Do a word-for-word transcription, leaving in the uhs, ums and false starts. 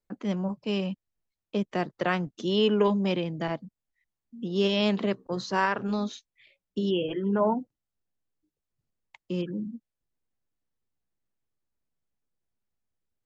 Tenemos que estar tranquilos, merendar bien, reposarnos y él no, él